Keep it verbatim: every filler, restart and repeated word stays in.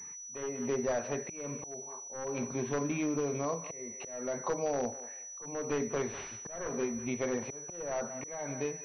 desde ya hace tiempo, o incluso libros, ¿no? Que, que hablan como, como de, pues, claro, de diferencias de edad grandes,